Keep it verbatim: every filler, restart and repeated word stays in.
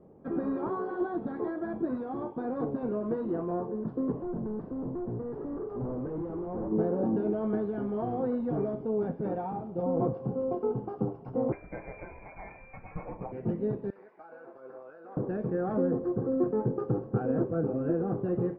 Pero usted no me llamó, no me llamó, pero usted no me llamó y yo lo estuve esperando. Que te quite para el pueblo de los teques, para el pueblo de los teques.